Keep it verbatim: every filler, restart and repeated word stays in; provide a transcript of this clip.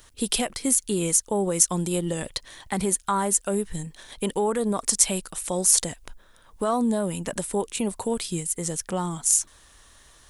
He kept his ears always on the alert and his eyes open in order not to take a false step, well knowing that the fortune of courtiers is as glass.